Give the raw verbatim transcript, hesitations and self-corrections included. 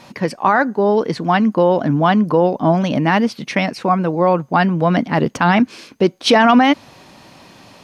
because our goal is one goal and one goal only, and that is to transform the world one woman at a time. But gentlemen,